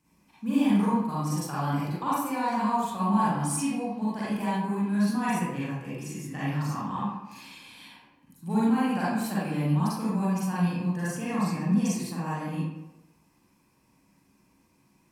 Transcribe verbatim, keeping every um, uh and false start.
Miehen rukkaamisesta ollaan tehty asiaa ja hauskaa maailman sivu, mutta ikään kuin myös naiset eivät tekisi sitä ihan samaa. Voin mainita ystävilleni masturboinnistani, mutta jos kerron sitä miesystävälleni,